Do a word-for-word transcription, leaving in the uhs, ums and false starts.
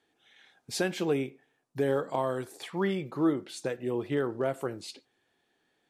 Essentially, there are three groups that you'll hear referenced.